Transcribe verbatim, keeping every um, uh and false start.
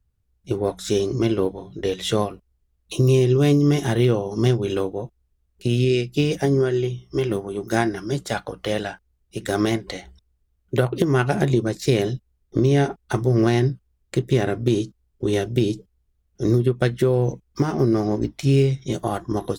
i wok ceng me lobo del col. Inge lweny me aryo me wi lobo, kiye ki anywali me lobo Uganda me cako tela i gamente. Dok i mwaka alip acel mia abungwen ki pyera abic wi abic, nucu pa jo ma onongo gitye i ot moko